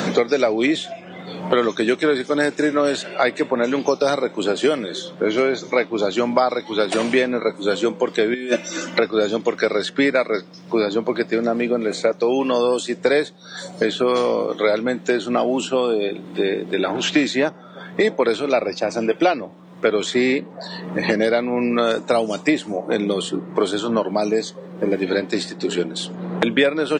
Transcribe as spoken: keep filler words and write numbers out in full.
sector de la U I S, pero lo que yo quiero decir con ese trino es hay que ponerle un coto a esas recusaciones. Eso es recusación va, recusación viene, recusación porque vive, recusación porque respira, recusación porque tiene un amigo en el estrato uno, dos y tres. Eso realmente es un abuso de, de, de la justicia y por eso la rechazan de plano, pero sí generan un uh, traumatismo en los procesos normales en las diferentes instituciones. El viernes